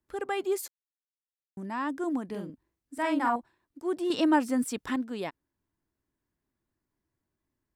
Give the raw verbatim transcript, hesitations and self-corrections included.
फोरबायदि सुबुंफोरखौ नुना गोमोदों, जायनाव गुदि एमारजेन्सि फान्ड गैया।